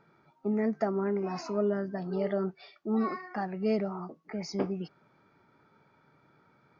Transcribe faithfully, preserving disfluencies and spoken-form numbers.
En alta mar, las olas dañaron un carguero que se dirigía